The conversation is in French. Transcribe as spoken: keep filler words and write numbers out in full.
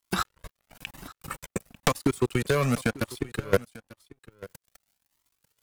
Parce que sur Twitter, je me suis aperçu que